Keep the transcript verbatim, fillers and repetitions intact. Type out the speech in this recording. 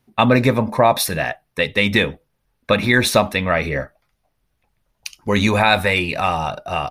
I'm going to give them props to that. They, they do. But here's something right here where you have a uh, uh,